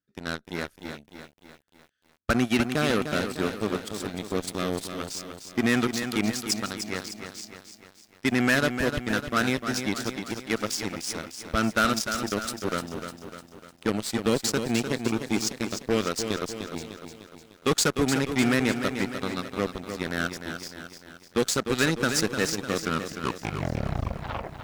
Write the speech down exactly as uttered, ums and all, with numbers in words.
την αρτή αυτή. Πανηγυρικά εορτάζει ο Ορθόδοξος ελληνικός λαός μας την ένδοξη κίνηση της Παναγίας μας. Την ημέρα που από την αδράνεια της γης οδηγήθηκε Βασίλισσα, παντάνωσε στη δόξη του ουρανού. Κι όμως η δόξα την είχε ακολουθήσει κατά πόδα σχεδόν στη γη. Δόξα που έμεινε κρυμμένη από τα πίθα των ανθρώπων της γενεάς της. Δόξα που δεν ήταν σε θέση τότε να την